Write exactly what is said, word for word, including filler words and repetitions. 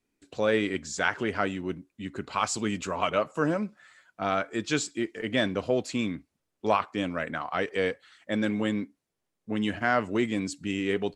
play exactly how you would you could possibly draw it up for him. Uh, it just it, again the whole team locked in right now. I it, and then when when you have Wiggins be able